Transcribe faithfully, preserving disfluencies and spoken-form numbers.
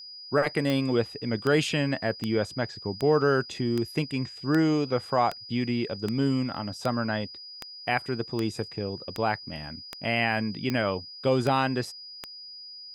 reckoning with immigration at the U S Mexico border to thinking through the fraught beauty of the moon on a summer night after the police have killed a black man. And, you know, goes on to